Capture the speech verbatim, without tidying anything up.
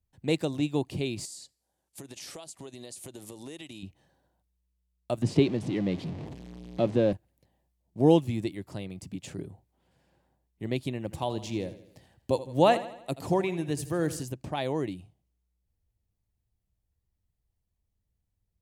make a legal case for the trustworthiness, for the validity of the statements that you're making, of the worldview that you're claiming to be true. You're making an apologia. But what, according to this verse, is the priority?